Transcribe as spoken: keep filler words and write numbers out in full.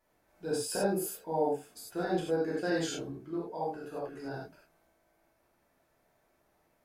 The scents of strange vegetation blew off the tropic land.